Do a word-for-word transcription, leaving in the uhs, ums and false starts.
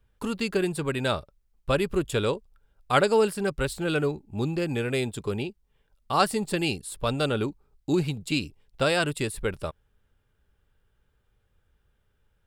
ఆకృతీకరించబడిన పరిపృచ్ఛలో అడగవలసిన ప్రశ్నలను ముందే నిర్ణయించుకొని, ఆశించని స్పందనలు ఊహించి తయారు చేసిపెడ్తాం.